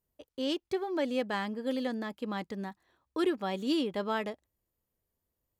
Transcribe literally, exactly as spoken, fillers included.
ഏറ്റവും വലിയ ബാങ്കുകളിലൊന്നാക്കി മാറ്റുന്ന ഒരു വലിയ ഇടപാട്.